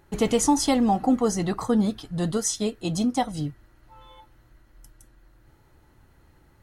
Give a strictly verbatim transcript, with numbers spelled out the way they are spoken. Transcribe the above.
était essentiellement composé de chroniques, de dossiers et d'interviews.